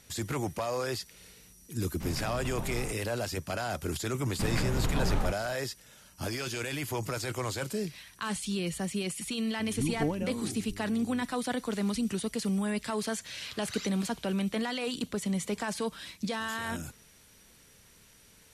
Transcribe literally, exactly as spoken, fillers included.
Estoy preocupado es lo que pensaba yo que era la separada, pero usted lo que me está diciendo es que la separada es... Adiós, Yoreli, fue un placer conocerte. Así es, así es, sin la necesidad bueno. de justificar ninguna causa. Recordemos incluso que son nueve causas las que tenemos actualmente en la ley y pues en este caso ya... O sea,